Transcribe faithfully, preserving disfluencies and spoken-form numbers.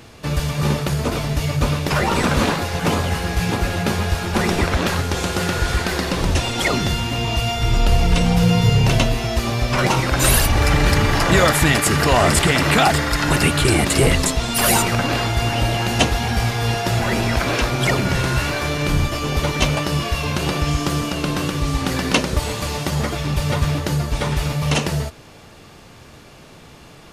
Your fancy claws can't cut what they can't hit.